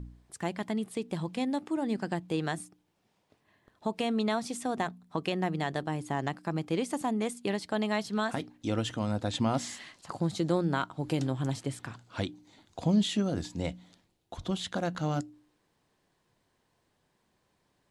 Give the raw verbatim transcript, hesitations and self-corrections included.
使い方について保険のプロに伺っています。保険見直し相談、保険ナビのアドバイザー中亀照久さんです。よろしくお願いします。はい、よろしくお願いいたします。今週どんな保険のお話ですか？はい、今週はですね、今年から変わっ